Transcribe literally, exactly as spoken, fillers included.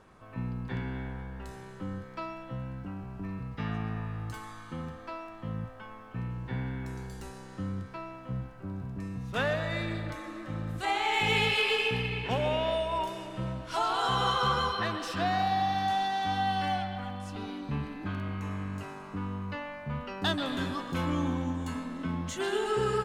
And a little true, true.